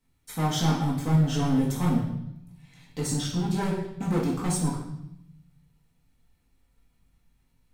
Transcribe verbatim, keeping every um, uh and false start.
Forscher Antoine-Jean Letron, dessen Studie über die Kosmologie